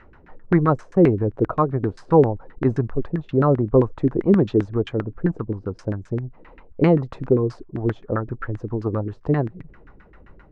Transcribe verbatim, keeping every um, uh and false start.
We must say that the cognitive soul is in potentiality both to the images which are the principles of sensing, and to those which are the principles of understanding.